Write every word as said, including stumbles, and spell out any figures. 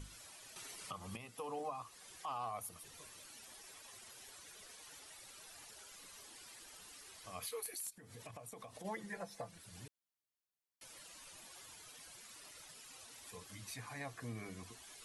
あの、メトロは、あー、すいません。あー、そうですよね。あー、そうか、婚姻で出したんですね。そう、いち早く、